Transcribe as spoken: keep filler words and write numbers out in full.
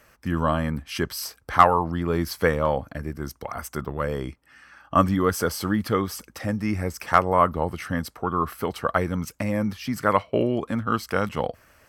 The Orion ship's power relays fail, and it is blasted away. On the U S S Cerritos, Tendi has cataloged all the transporter filter items, and she's got a hole in her schedule.